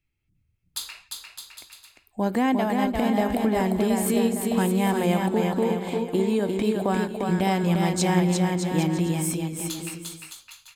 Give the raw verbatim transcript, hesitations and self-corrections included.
Waganda wanapenda kula ndizi kwa nyama ya kuku iliyopikwa ndani ya majani ya ndizi.